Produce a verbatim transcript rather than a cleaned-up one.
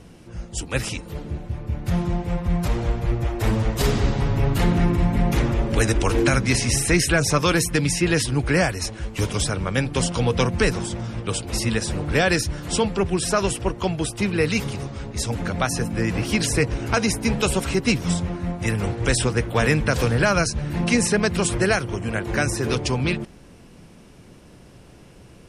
sumergido. Puede portar dieciséis lanzadores de misiles nucleares y otros armamentos como torpedos. Los misiles nucleares son propulsados por combustible líquido y son capaces de dirigirse a distintos objetivos. Tienen un peso de cuarenta toneladas, quince metros de largo y un alcance de ocho mil